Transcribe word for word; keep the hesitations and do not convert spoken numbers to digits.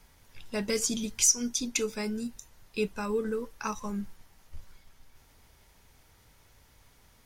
La basilique Santi Giovanni e Paolo à Rome.